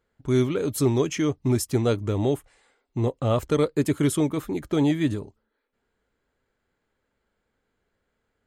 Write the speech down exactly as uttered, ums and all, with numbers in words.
Появляются ночью на стенах домов, но автора этих рисунков никто не видел.